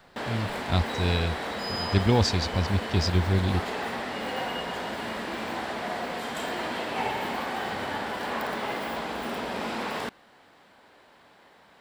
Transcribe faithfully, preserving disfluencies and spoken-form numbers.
Mm. Att eh, det blåser ju så pass mycket så du får lite...